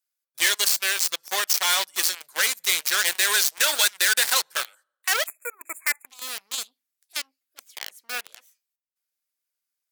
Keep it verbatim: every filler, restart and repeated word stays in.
Dear listeners, the poor child is in grave danger, and there is no one there to help her. I wish it didn't just have to be you and me, and Mister Asmodeus.